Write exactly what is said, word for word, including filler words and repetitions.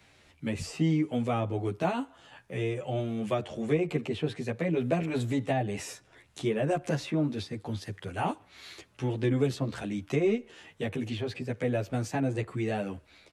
Mais si on va à Bogota, et on va trouver quelque chose qui s'appelle los barrios vitales, qui est l'adaptation de ces concepts-là pour de nouvelles centralités. Il y a quelque chose qui s'appelle las manzanas de cuidado,